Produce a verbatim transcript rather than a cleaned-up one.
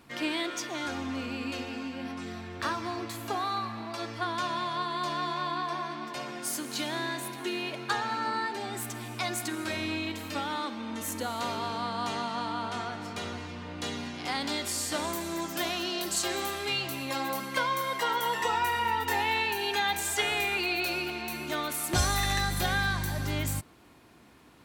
Can't tell me I won't fall apart. So just be honest and straight from the start. And it's so plain to me, although the world may not see, your smile's a dis-